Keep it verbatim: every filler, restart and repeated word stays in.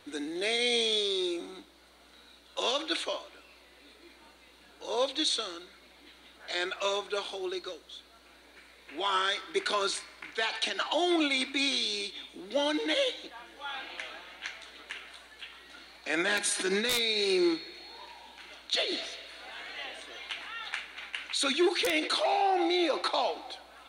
the name of the Father, of the Son, and of the Holy Ghost. Why? Because that can only be one name. And that's the name Jesus. So you can't call me a cult